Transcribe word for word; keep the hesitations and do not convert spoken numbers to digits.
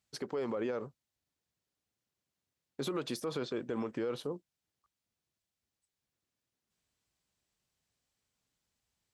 Es que pueden variar. Eso es lo chistoso ese, del multiverso.